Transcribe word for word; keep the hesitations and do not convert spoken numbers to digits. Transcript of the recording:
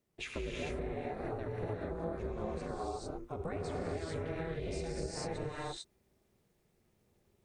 from the get-go, and therefore their closure poses a brace for the security.